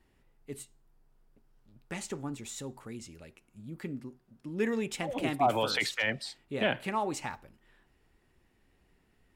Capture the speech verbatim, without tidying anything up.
It's best of ones are so crazy. Like you can literally tenth can be first. Five or six games. Yeah, yeah, it can always happen.